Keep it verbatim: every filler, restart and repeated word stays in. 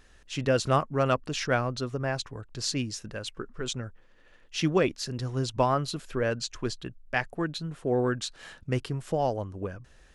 She does not run up the shrouds of the mastwork to seize the desperate prisoner. She waits until his bonds of threads, twisted backwards and forwards, make him fall on the web.